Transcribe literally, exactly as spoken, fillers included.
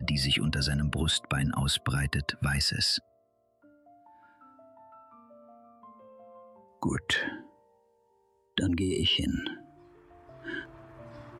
die sich unter seinem Brustbein ausbreitet, weiß es. Gut, dann gehe ich hin.